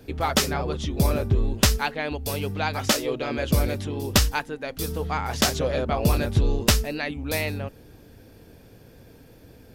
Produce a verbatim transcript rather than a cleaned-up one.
He poppin' out what you wanna do. I came up on your block, I saw your dumb ass running too. I took that pistol out, I shot your ass by one or two. And now you landin' on